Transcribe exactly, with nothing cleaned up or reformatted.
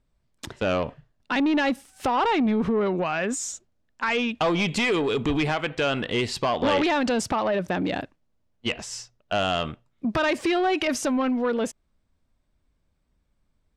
So. I mean, I thought I knew who it was. I. Oh, you do, but we haven't done a spotlight. Well, we haven't done a spotlight of them yet. Yes. Um. But I feel like if someone were listening.